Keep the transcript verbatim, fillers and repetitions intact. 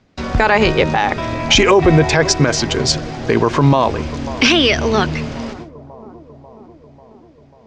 God, I hate you back. She opened the text messages. They were from Molly. Hey, look.